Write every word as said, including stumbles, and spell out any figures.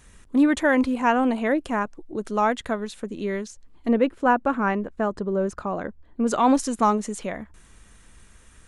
When he returned, he had on a hairy cap with large covers for the ears and a big flap behind that fell to below his collar and was almost as long as his hair.